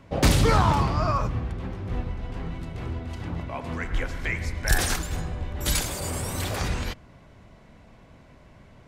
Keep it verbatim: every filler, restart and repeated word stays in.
I'll break your face back.